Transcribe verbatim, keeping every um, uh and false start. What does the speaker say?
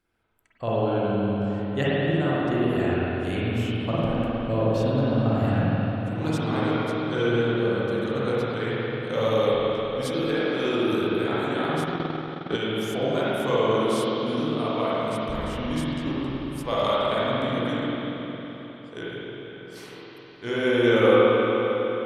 Og øh, ja, mit navn det er Janus Holmberg, og ved siden af mig har jeg Jonas Mejlert, øh, og det er godt at være tilbage. Og vi sidder her med Bjarne Jørgensen, øh, formand for Smedearbejdernes Pensionistklub fra Herning. Øh, øh,